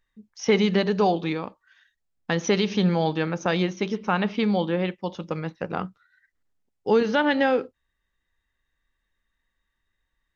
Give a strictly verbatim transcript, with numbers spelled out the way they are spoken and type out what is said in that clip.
serileri de oluyor. Hani seri filmi oluyor. Mesela yedi sekiz tane film oluyor Harry Potter'da mesela. O yüzden hani